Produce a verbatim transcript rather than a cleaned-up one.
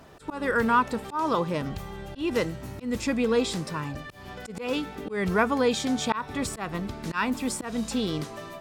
whether or not to follow him, even in the tribulation time. Today, we're in Revelation chapter seven, nine through seventeen,